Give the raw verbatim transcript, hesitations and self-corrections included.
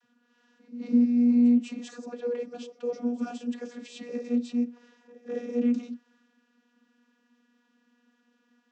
И через какое-то время тоже угаснут, как и все эти религии.